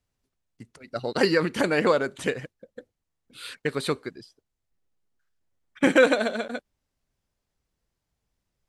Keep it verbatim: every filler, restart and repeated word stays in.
言っといた方がいいよみたいな言われて、結構ショックでした。